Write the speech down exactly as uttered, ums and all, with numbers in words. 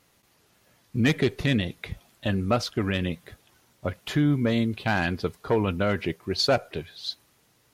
Nicotinic and muscarinic are two main kinds of cholinergic receptors.